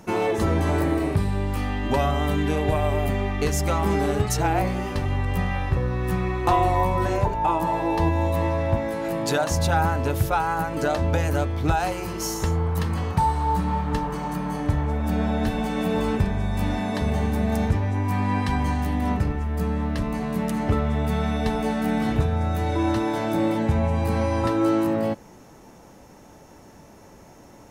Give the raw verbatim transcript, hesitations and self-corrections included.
Wonder what it's gonna take. All in all, just trying to find a better place.